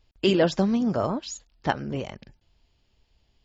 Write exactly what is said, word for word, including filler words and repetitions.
Y los domingos también.